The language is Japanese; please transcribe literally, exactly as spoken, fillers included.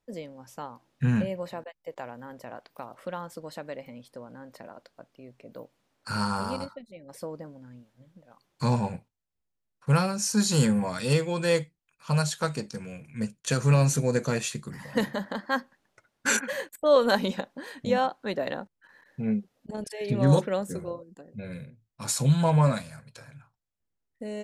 人はさ、うん。英語喋ってたらなんちゃらとか、フランス語喋れへん人はなんちゃらとかって言うけど、イギリあス人はそうでもないんよね。じゃあ、あ、うん。フランス人は英語で話しかけてもめっちゃフランス語で返してくるからね。そうなんや。いうん。や、みたいな。うん。なんで今フランスよって、語みたいな。うん。あ、そんままなんや、みたいな。